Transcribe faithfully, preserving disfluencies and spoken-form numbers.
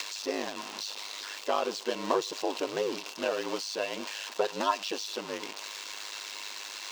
sins. God has been merciful to me, Mary was saying, but not just to me.